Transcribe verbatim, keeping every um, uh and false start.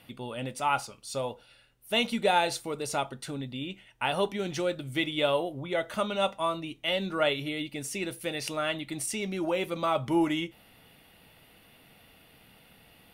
people, and it's awesome. So thank you guys for this opportunity. I hope you enjoyed the video. We are coming up on the end right here. You can see the finish line. You can see me waving my booty.